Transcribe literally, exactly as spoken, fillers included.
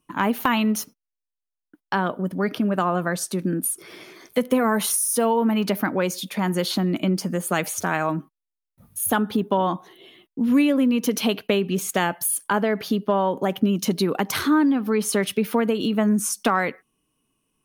I find uh, with working with all of our students that there are so many different ways to transition into this lifestyle. Some people really need to take baby steps. Other people like need to do a ton of research before they even start